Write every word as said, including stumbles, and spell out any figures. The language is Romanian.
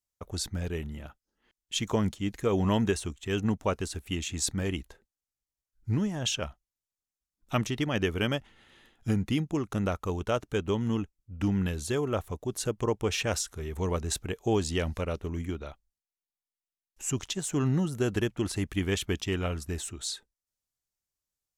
cu smerenia și conchid că un om de succes nu poate să fie și smerit. Nu e așa. Am citit mai devreme, în timpul când a căutat pe Domnul, Dumnezeu l-a făcut să propășească, e vorba despre Ozia, împăratul lui Iuda. Succesul nu-ți dă dreptul să-i privești pe ceilalți de sus.